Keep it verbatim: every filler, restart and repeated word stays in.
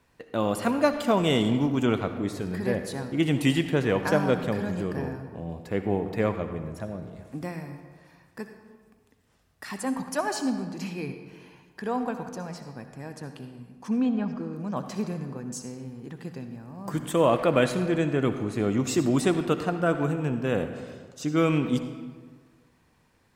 어, 삼각형의 인구 구조를 갖고 있었는데 그렇죠. 이게 지금 뒤집혀서 역삼각형 아, 구조로 어, 되고 되어가고 있는 상황이에요. 네, 그러니까 가장 걱정하시는 분들이 그런 걸 걱정하실 것 같아요. 저기 국민연금은 어떻게 되는 건지 이렇게 되면. 그렇죠. 아까 말씀드린 대로 보세요. 육십오 세부터 탄다고 했는데 지금 이